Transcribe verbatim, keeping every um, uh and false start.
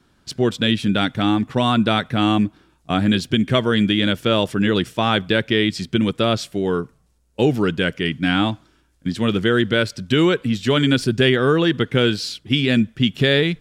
sports nation dot com, Cron dot com, uh, and has been covering the N F L for nearly five decades. He's been with us for over a decade now, and he's one of the very best to do it. He's joining us a day early because he and P K